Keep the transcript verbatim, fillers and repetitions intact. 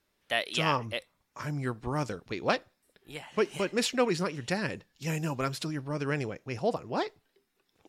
That yeah. Dom, it, I'm your brother. Wait, what? Yeah. Wait, but Mister Nobody's not your dad. Yeah, I know, but I'm still your brother anyway. Wait, hold on. What?